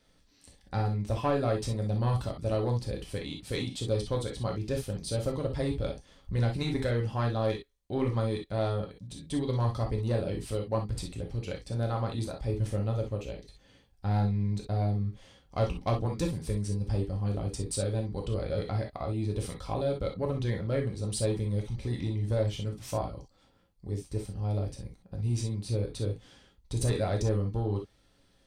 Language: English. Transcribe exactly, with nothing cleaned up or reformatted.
And the highlighting and the markup that I wanted for, e for each of those projects might be different. So if I've got a paper, I mean, I can either go and highlight all of my, uh, do all the markup in yellow for one particular project, and then I might use that paper for another project. And um, I'd, I'd want different things in the paper highlighted, so then what do I, I, I'll use a different colour, but what I'm doing at the moment is I'm saving a completely new version of the file with different highlighting, and he seemed to, to, to take that idea on board.